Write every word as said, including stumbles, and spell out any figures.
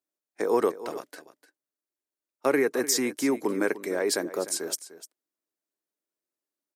He odottavat. Harriet etsii kiukun merkkejä isän katseesta.